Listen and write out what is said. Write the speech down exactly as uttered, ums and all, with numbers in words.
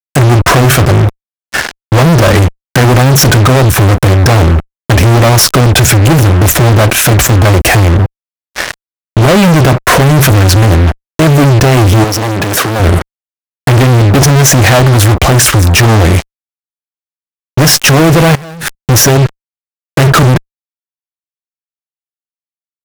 and would pray for them. One day, they would answer to God for what they had done, and he would ask God to forgive them before that fateful day came. Ray ended up praying for those men every day he was on death row, and then the bitterness he had was replaced with joy. This joy that I have, he said, they couldn't